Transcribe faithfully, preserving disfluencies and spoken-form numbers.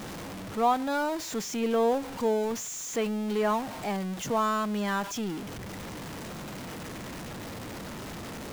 Ronald Susilo, Koh Seng Leong, and Chua Mia Tee.